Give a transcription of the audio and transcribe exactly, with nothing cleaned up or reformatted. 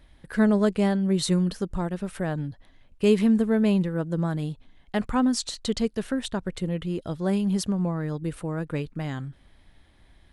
The colonel again resumed the part of a friend, gave him the remainder of the money, and promised to take the first opportunity of laying his memorial before a great man.